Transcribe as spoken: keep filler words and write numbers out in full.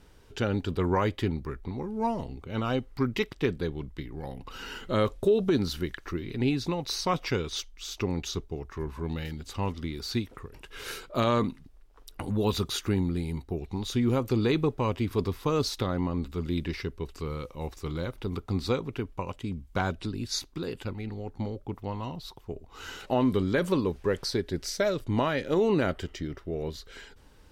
turned to the right in Britain were wrong, and I predicted they would be wrong. Uh, Corbyn's victory, and he's not such a staunch supporter of Remain, it's hardly a secret, um, was extremely important. So you have the Labour Party for the first time under the leadership of the of the left, and the Conservative Party badly split. I mean, what more could one ask for? On the level of Brexit itself, my own attitude was